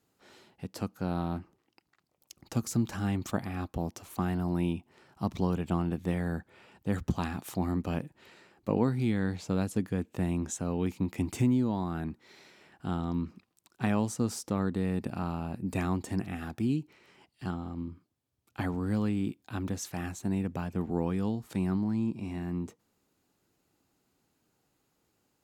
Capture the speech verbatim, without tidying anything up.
It took uh, took some time for Apple to finally upload it onto their their platform, but but we're here, so that's a good thing. So we can continue on. Um, I also started uh, Downton Abbey. Um, I really, I'm just fascinated by the royal family, and